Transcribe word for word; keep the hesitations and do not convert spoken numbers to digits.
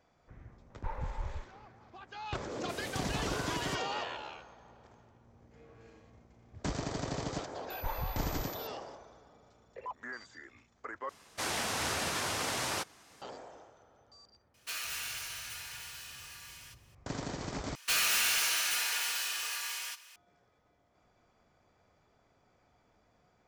Bien, Sil. Prepara.